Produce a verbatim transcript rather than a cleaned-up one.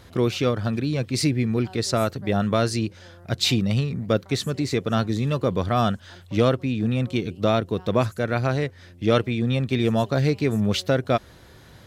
Croatia और Hungary या किसी भी मुल्क के साथ बयानबाजी अच्छी नहीं। बदकिस्मती से पनाहगज़ीनों का बहरान यूरोपीय यूनियन की इक़दार को तबाह कर रहा है। यूरोपीय यूनियन के लिए मौका है कि वो मुश्तरका